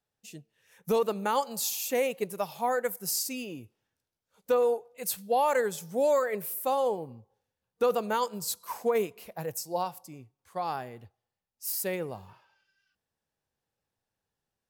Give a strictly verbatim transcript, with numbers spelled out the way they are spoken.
Though the mountains shake into the heart of the sea, though its waters roar and foam, though the mountains quake at its lofty pride, Selah.